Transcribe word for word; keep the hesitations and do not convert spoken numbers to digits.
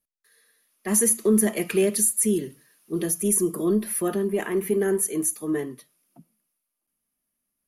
Das ist unser erklärtes Ziel, und aus diesem Grund fordern wir ein Finanzinstrument.